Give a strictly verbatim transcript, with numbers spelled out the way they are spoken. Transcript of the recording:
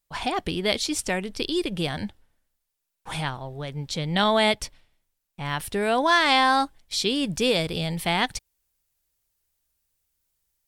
happy that she started to eat again. Well, wouldn't you know it? After a while, she did, in fact,